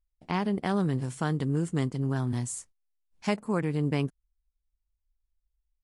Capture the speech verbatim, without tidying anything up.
Add an element of fun to movement and wellness. Headquartered in Bangkok.